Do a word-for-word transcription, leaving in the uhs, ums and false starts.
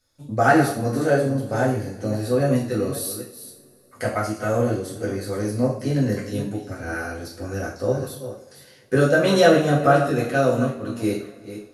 Varios, como tú sabes, somos varios. Entonces, obviamente los capacitadores, los supervisores no tienen el tiempo para responder a todos. Pero también ya venía parte de cada uno porque